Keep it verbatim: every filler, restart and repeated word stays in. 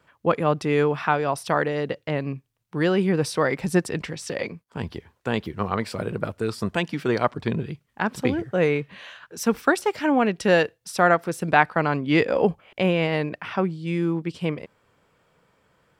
what y'all do, how y'all started, and really hear the story because it's interesting. Thank you. Thank you. No, I'm excited about this, and thank you for the opportunity. Absolutely. So first, I kind of wanted to start off with some background on you and how you became